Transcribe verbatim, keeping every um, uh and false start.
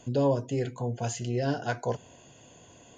pudiendo abatir con facilidad a corta